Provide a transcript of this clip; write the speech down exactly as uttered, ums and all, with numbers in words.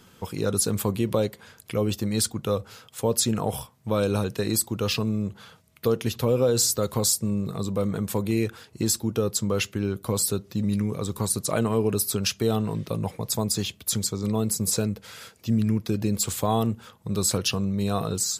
auch eher das M V G-Bike, glaube ich, dem E-Scooter vorziehen, auch weil halt der E-Scooter schon deutlich teurer ist. Da kosten, also beim M V G E-Scooter zum Beispiel kostet die Minute, also kostet es ein Euro, das zu entsperren und dann nochmal zwanzig beziehungsweise neunzehn Cent die Minute, den zu fahren. Und das ist halt schon mehr als